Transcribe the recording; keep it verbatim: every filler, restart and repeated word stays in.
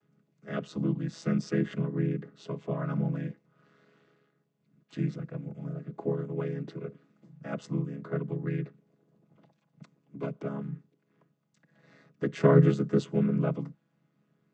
Absolutely sensational read so far, and I'm only, geez, like I'm only like a quarter of the way into it. Absolutely incredible read. But um, the charges that this woman leveled